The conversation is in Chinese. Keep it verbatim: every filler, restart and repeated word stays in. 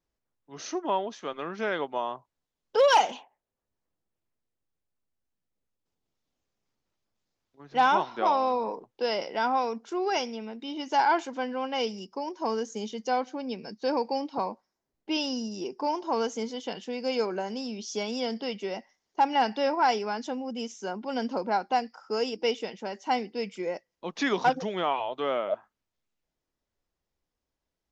不是吗？我选的是这个吗？对，我已经然忘掉了。后对，然后诸位，你们必须在二十分钟内以公投的形式交出你们最后公投，并以公投的形式选出一个有能力与嫌疑人对决。他们俩对话已完成目的，死人不能投票，但可以被选出来参与对决。哦，这个很重要，对。